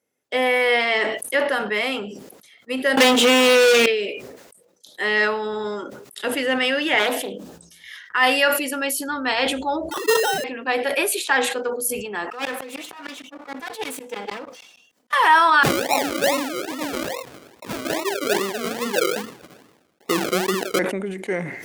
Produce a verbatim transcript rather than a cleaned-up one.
É, eu também vim também de é, um, eu fiz também o I F. Aí eu fiz o meu ensino médio com o técnico. Então, esse estágio que eu tô conseguindo agora foi justamente por conta disso, entendeu? É uma... Técnico de quê?